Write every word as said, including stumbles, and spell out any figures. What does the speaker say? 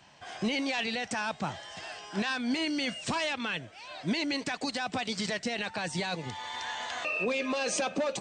nini alileta hapa. Na mimi fireman, mimi nitakuja hapa nijitetee na kazi yangu. We must support